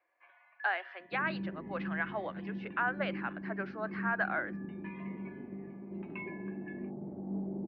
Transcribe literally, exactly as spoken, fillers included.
呃，很压抑整个过程，然后我们就去安慰他们，他就说他的儿子。